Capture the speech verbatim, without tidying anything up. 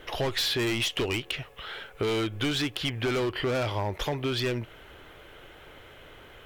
Je crois que c'est historique. Euh, deux équipes de la Haute-Loire en trente-deuxième